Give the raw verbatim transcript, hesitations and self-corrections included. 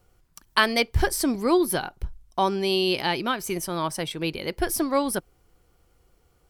And they'd put some rules up on the, uh, you might have seen this on our social media. They put some rules up